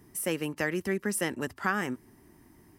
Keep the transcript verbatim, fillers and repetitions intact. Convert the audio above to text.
saving thirty-three percent with Prime.